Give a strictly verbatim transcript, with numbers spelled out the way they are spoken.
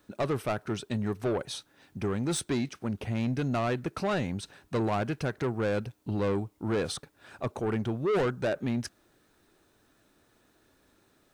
and other factors in your voice. During the speech, when Cain denied the claims, the lie detector read low risk. According to Ward, that means